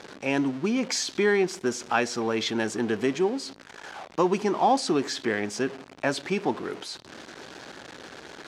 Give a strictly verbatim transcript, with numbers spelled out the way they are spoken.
And we experience this isolation as individuals, but we can also experience it as people groups.